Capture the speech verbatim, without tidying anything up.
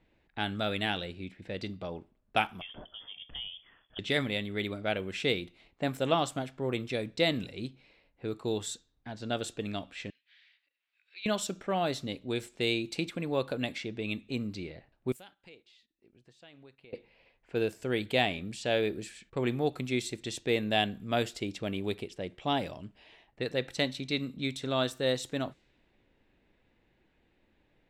and Moeen Ali, who to be fair didn't bowl that much. But generally only really went Adil Rashid. Then for the last match brought in Joe Denley, who of course adds another spinning option. You're not surprised, Nick, with the T twenty World Cup next year being in India. With that pitch, it was the same wicket for the three games, so it was probably more conducive to spin than most T twenty wickets they'd play on, that they potentially didn't utilise their spin option.